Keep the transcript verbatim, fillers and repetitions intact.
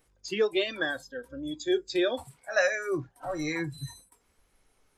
Teal Game Master from YouTube. Teal. Hello. How are you?